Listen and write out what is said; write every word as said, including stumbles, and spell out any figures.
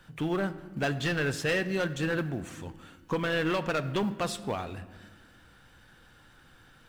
dal genere serio al genere buffo, come nell'opera Don Pasquale.